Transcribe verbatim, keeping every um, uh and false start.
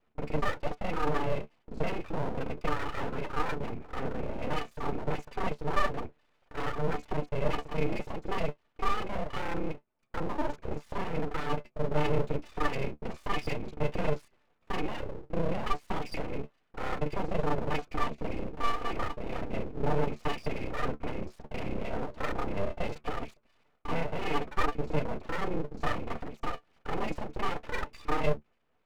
because that's the thing on a Zoom call with a guy over in Ireland, over in that's on the west coast of Ireland, uh, on the west coast of U S, who he said to me, Margaret, um, I'm more concerned about the way we play the sessions, because I know we are session, uh, because they're on the west coast, and uh, they got the, uh, the morning session opens in uh, on the east coast. Uh, and I can see what time zone difference. And they said, yeah, perhaps we're